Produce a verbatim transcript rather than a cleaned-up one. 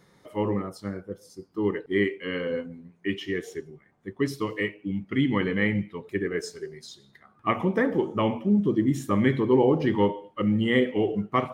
Forum Nazionale del Terzo Settore e, ehm, e C S Punente. Questo è un primo elemento che deve essere messo in campo. Al contempo, da un punto di vista metodologico, mi è, ho